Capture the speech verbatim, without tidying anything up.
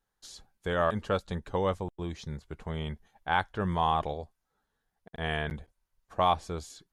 there are interesting coevolutions between actor-model and process